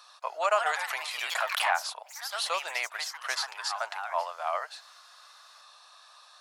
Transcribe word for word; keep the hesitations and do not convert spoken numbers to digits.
But what on earth brings you to Cub Castle? So the neighbors have prisoned this hunting ball of ours.